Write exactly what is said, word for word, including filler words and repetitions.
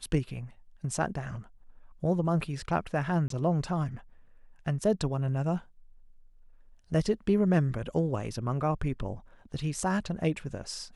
speaking, and sat down. All the monkeys clapped their hands a long time, and said to one another, "Let it be remembered always among our people that he sat and ate with us,